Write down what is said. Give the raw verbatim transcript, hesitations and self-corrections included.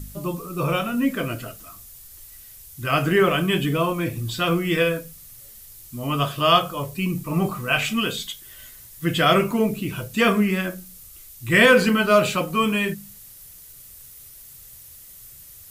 दोहराना नहीं करना चाहता। दादरी और अन्य जगहों में हिंसा हुई है। मोहम्मद अखलाक और तीन प्रमुख रैशनलिस्ट विचारकों की हत्या हुई है। गैर जिम्मेदार शब्दों ने